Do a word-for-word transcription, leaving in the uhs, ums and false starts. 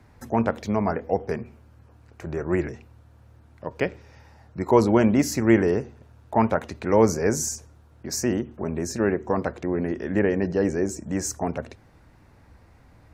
contact normally open to the relay, okay? Because when this relay contact closes, you see, when this relay contact, when the relay energizes, this contact